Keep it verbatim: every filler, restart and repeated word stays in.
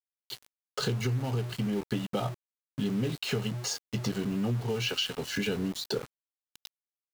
Très durement réprimés aux Pays-Bas, les Melchiorites étaient venus nombreux chercher refuge à Münster.